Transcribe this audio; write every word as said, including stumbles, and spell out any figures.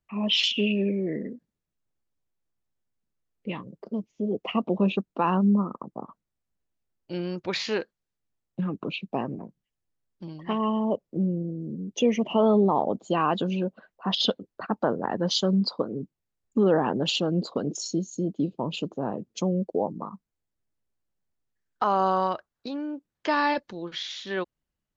它是两个字，它不会是斑马吧？嗯，不是。那不是斑马，它嗯，嗯，就是说它的老家，就是它生它本来的生存自然的生存栖息地方是在中国吗？呃，应该不是。